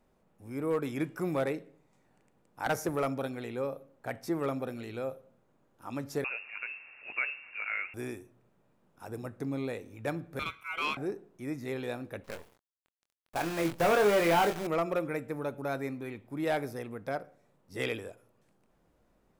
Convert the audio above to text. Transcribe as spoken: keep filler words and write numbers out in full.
உயிரோடு இருக்கும் வரை அரசு விளம்பரங்களிலோ கட்சி விளம்பரங்களிலோ அமைச்சர் அது மட்டுமில்லை இடம் பெறாது. இது ஜெயலலிதாவின் கட்டளை. தன்னை தவிர வேறு யாருக்கும் விளம்பரம் கிடைத்து விடக்கூடாது என்பதில் குறியாக செயல்பட்டார் ஜெயலலிதா.